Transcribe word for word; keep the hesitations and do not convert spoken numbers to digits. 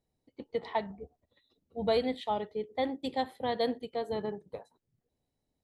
انت بتتحجب وبينت شعرتين، ده انت كافره، ده انت كذا، ده انت كذا.